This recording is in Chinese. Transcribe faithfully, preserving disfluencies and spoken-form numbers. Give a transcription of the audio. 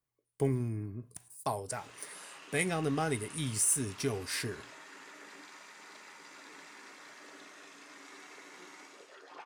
嘣，爆炸。Bang on the money 的意思就是